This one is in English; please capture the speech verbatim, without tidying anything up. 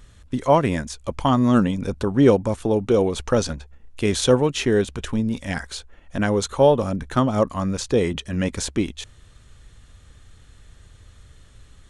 The audience, upon learning that the real Buffalo Bill was present, gave several cheers between the acts, and I was called on to come out on the stage and make a speech.